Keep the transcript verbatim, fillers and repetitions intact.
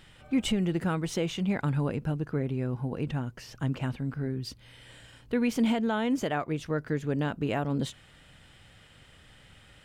You're tuned to The Conversation here on Hawaii Public Radio, Hawaii Talks. I'm Catherine Cruz. The recent headlines that outreach workers would not be out on the street